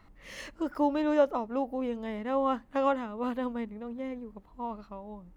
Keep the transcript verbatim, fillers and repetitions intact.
คือกูไม่รู้จะตอบลูกกูยังไงถ้าว่าถ้าเขาถามว่าทำไมถึงต้องแยกอยู่กับพ่อเขา